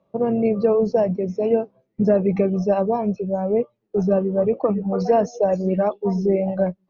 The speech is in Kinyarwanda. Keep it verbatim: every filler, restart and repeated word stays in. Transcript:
amahoro n'ibyo uzagezayo nzabigabiza abanzi bawe uzabiba ariko ntuzasarura uzenga